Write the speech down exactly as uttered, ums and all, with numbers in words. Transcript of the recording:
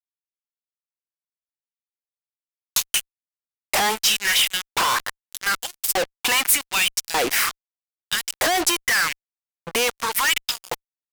Kainji National Park na home for plenty wildlife, and the Kainji Dam dey provide power